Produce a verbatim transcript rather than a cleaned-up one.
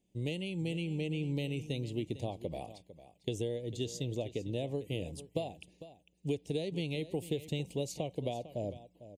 Many, many, many, many things we could talk about because there it just seems like it never ends. But with today being April fifteenth, let's talk about uh,